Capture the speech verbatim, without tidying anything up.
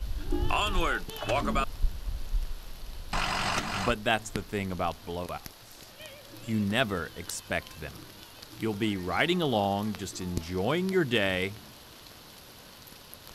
Onward, walkabout. But that's the thing about blowouts. You never expect them. You'll be riding along, just enjoying your day,